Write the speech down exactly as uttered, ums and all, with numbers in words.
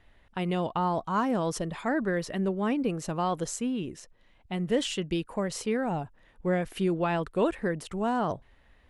I know all isles and harbors and the windings of all the seas, and this should be Corcyra, where a few wild goat herds dwell.